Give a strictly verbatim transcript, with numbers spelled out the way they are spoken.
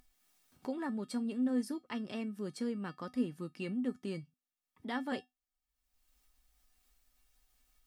Cũng là một trong những nơi giúp anh em vừa chơi mà có thể vừa kiếm được tiền. Đã vậy,